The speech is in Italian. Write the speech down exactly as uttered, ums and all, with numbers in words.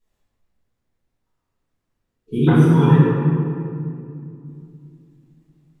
Che il sole